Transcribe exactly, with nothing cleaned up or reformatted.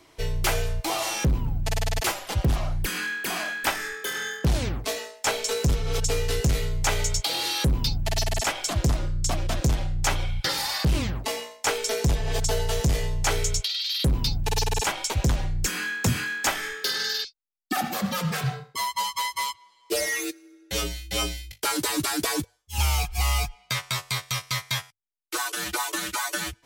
Bye.